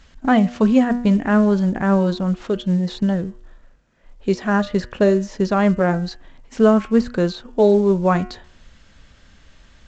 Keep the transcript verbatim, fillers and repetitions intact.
Ay, for he had been hours and hours on foot in the snow. His hat, his clothes, his eyebrows, his large whiskers, all were white.